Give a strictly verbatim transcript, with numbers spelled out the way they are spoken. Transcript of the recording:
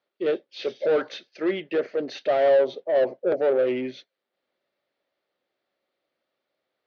It supports three different styles of overlays.